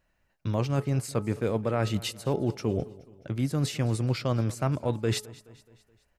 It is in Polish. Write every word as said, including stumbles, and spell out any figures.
Można więc sobie wyobrazić, co uczuł, widząc się zmuszonym sam odbyć